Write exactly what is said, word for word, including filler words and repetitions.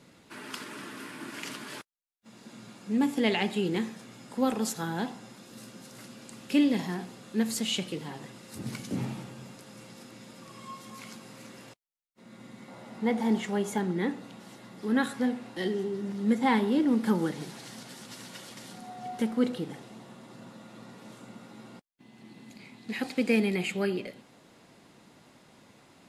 نمثل العجينة كور صغار كلها نفس الشكل هذا. ندهن شوي سمنة وناخذ المثايل ونكورهن التكوير كذا. نحط بيديننا شوي